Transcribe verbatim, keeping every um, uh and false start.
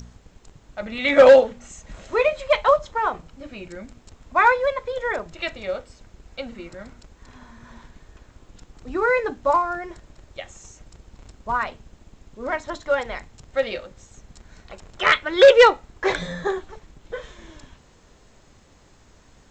I've been eating oats. Where did you get oats from? The feed room. Why were you in the feed room? To get the oats. In the feed room. You were in the barn? Yes. Why? We weren't supposed to go in there. For the oats. I can't believe you!